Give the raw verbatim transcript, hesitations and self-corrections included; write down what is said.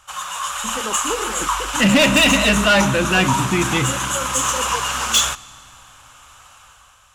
Se lo ocurre. Exacto, exacto, sí, sí.